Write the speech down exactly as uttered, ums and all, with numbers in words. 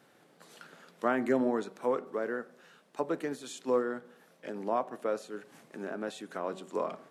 Brian Gilmore is a poet, writer, public interest lawyer, and law professor in the M S U College of Law.